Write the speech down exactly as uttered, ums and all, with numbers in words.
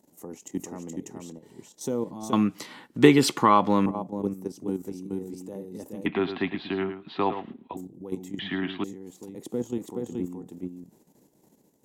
First two Terminators. Two Terminators. So, um, um, biggest problem, problem with this movie, this movie is that I think it does take itself way too seriously, especially especially for it to be